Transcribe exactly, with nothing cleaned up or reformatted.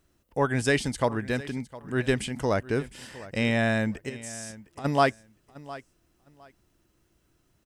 organization is called Redemption Redemption Collective, and it's unlike unlike.